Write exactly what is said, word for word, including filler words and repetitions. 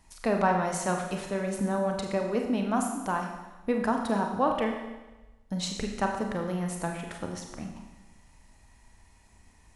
Go by myself if there is no one to go with me, mustn't I? We've got to have water. And she picked up the building and started for the spring.